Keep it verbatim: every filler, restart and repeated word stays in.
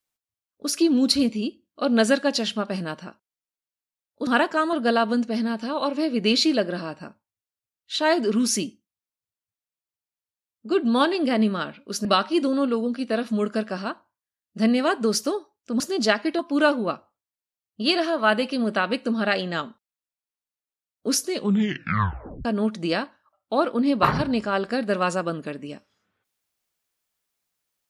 उसकी मूछें थी और नजर का चश्मा पहना था। तुम्हारा काम और गलाबंद पहना था और वह विदेशी लग रहा था, शायद रूसी। गुड मॉर्निंग गैनीमार, उसने बाकी दोनों लोगों की तरफ मुड़कर कहा। धन्यवाद दोस्तों, तुम उसने जैकेट और पूरा हुआ। ये रहा वादे के मुताबिक तुम्हारा इनाम। उसने उन्हें का नोट दिया और उन्हें बाहर निकालकर दरवाजा बंद कर दिया।